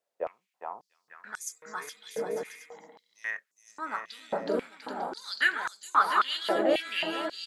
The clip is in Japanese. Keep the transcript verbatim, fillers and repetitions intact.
まあ、まあ、でも、まあ、でも、それに